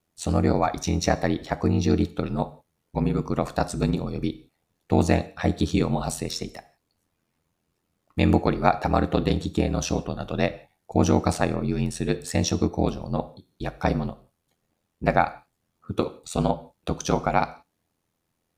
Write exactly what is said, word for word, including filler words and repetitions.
その量はいちにちあたりひゃくにじゅうリットルのゴミ袋ふたつぶんに及び、当然廃棄費用も発生していた。綿ぼこりは溜まると電気系のショートなどで工場火災を誘引する染色工場の厄介者。だが、ふとその特徴から